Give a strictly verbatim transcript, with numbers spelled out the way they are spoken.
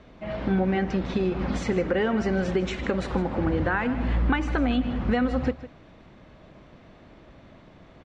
Um momento em que celebramos e nos identificamos como comunidade, mas também vemos o turismo